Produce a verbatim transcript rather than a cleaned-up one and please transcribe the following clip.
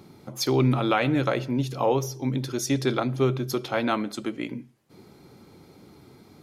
Aktionen alleine reichen nicht aus, um interessierte Landwirte zur Teilnahme zu bewegen.